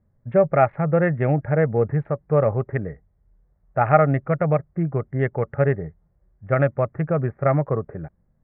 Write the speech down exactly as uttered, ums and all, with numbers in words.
ରାଜପ୍ରାସାଦରେ ଯେଉଁଠାରେ ବୋଧିସତ୍ତ୍ୱ ରହୁଥିଲେ ତାହାର ନିକଟବର୍ତ୍ତୀ ଗୋଟିଏ କୋଠରୀରେ ଜଣେ ପଥିକ ବିଶ୍ରାମ କରୁଥିଲା।